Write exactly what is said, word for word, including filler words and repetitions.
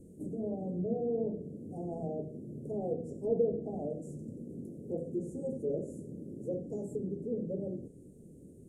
there are more uh, parts, other parts of the surface that pass in between. Then